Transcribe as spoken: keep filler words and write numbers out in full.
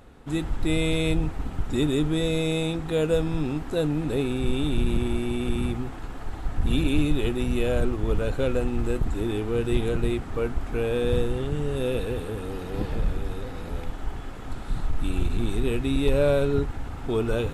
திற்றேன் திருவேங்கடம் தன்னை ஈரடியால் உலகளந்த திருவடிகளை பற்ற ஈரடியால் உலக